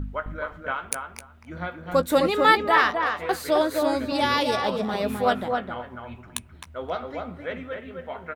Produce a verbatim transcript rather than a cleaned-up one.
what you have done, you have Kotoni Mada, so so be I, Ajumaya Foda. Now, one thing very, very important.